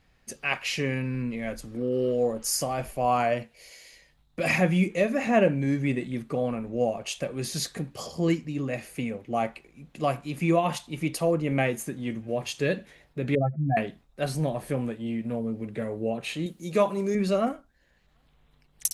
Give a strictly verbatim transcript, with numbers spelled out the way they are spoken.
it's action, you know, it's war, it's sci-fi. But have you ever had a movie that you've gone and watched that was just completely left field? Like, like if you asked, if you told your mates that you'd watched it, they'd be like, "Mate, that's not a film that you normally would go watch." You, you got any movies like that?